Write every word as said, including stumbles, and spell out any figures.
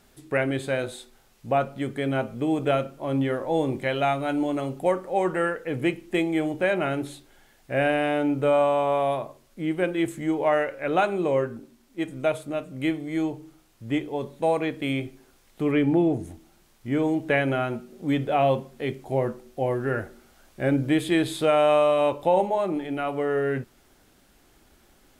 premises, but you cannot do that on your own. Kailangan mo ng court order evicting yung tenants, and uh, even if you are a landlord, it does not give you the authority to remove yung tenant without a court order. And this is uh, common in our